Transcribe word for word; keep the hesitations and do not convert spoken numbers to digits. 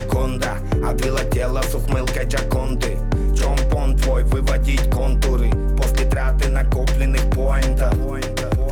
Конда обвила тело с ухмылкой Джаконды. Чомпон твой выводить контуры после траты накопленных поинтов.